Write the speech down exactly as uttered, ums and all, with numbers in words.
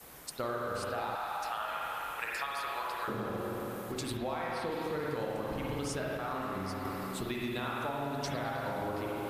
Start or stop time when it comes to working, which is why it's so critical for people to set boundaries so they do not fall in the trap of working